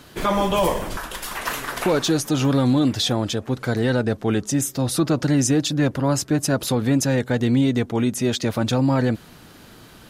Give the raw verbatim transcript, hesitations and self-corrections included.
Ca Moldova. Cu acest jurământ și-au început cariera de polițist o sută treizeci de proaspeți absolvenți ai Academiei de Poliție Ștefan cel Mare.